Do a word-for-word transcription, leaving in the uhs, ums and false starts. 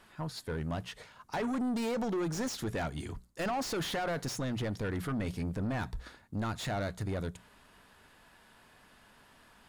house very much. I wouldn't be able to exist without you. And also shout out to Slam Jam thirty for making the map. Not shout out to the other...